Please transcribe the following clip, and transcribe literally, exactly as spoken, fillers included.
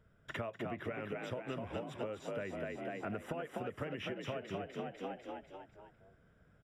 The Cup will be crowned at Tottenham Hotspur Stadium, and the fight for the Premiership title